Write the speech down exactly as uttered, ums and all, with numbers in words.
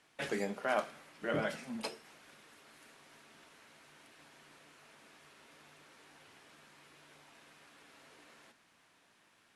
Again, crap. Be right back.